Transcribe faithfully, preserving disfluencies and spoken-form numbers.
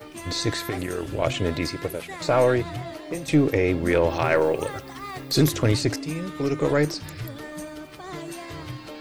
six-figure Washington, D C professional salary into a real high roller. Since twenty sixteen, Politico writes,